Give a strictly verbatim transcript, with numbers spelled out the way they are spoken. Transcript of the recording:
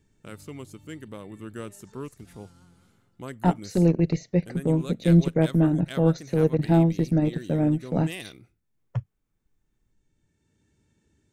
I have so much to think about with regards to birth control. My goodness. Absolutely despicable that gingerbread men are forced to live in houses made of their own flesh. Man.